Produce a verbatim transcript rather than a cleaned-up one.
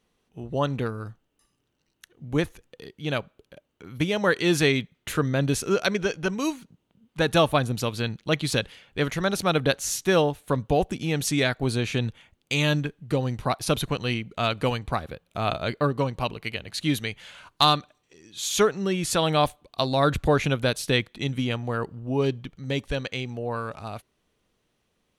wonder with, you know, VMware is a tremendous, I mean, the, the move that Dell finds themselves in, like you said, they have a tremendous amount of debt still from both the E M C acquisition and going pri- subsequently uh, going private uh, or going public again, excuse me. Um, certainly selling off a large portion of that stake in VMware would make them a more uh,